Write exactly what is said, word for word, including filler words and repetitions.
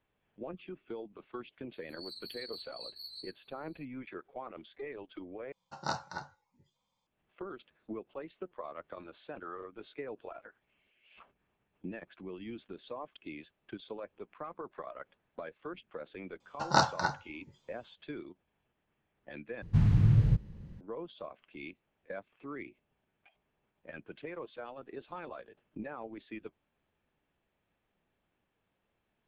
Once you've filled the first container with potato salad, it's time to use your quantum scale to weigh. First, we'll place the product on the center of the scale platter. Next, we'll use the soft keys to select the proper product by first pressing the column soft key, S two, and then row soft key, F three. And potato salad is highlighted. Now we see the